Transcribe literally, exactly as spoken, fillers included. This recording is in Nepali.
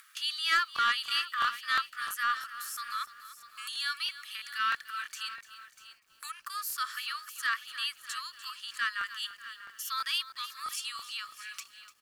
इलिया बाईले आफ्ना प्रजाहरूसँग नियमित भेटघाट गर्थिन्। उनको सहयोग चाहिने जो कोहीका लागि सधैँ पहुँच योग्य हुन्थे।